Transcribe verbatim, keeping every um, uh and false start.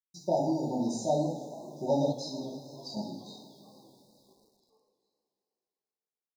disparu dans les salles pour amortir son but.